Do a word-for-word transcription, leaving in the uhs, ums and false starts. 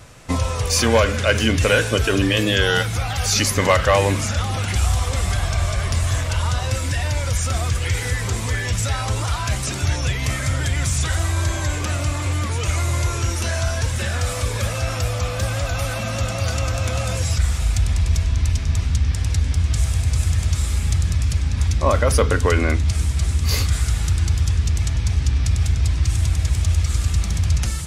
Всего один трек, но тем не менее с чистым вокалом. А, оказывается, прикольная.